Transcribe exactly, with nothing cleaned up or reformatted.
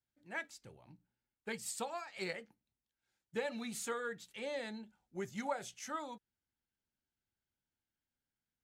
next to them. They saw it. Then we surged in with U S troops.